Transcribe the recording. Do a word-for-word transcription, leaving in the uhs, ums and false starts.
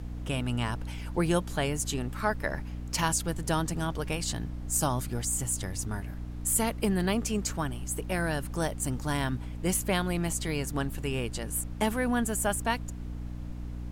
gaming app where you'll play as June Parker, tasked with a daunting obligation: solve your sister's murder. Set in the nineteen twenties, the era of glitz and glam, this family mystery is one for the ages. Everyone's a suspect